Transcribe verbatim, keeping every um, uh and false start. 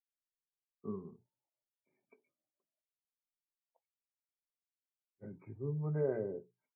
うん。え、自分もね